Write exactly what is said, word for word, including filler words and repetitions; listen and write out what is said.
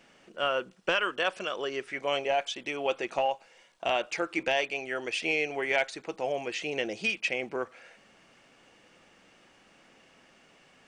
Uh, better definitely if you're going to actually do what they call uh, turkey bagging your machine, where you actually put the whole machine in a heat chamber.